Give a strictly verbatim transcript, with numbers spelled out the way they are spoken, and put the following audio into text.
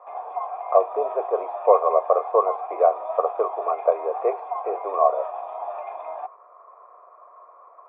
El temps de què disposa la persona aspirant per fer el comentari de text és d'una hora.